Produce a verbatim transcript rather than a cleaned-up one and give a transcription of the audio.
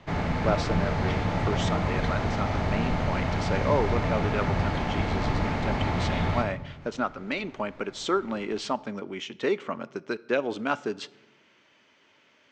lesson every first Sunday of Lent. It's not the main point to say, oh, look how the devil tempted Jesus, he's going to tempt you the same way. That's not the main point, but it certainly is something that we should take from it, that the devil's methods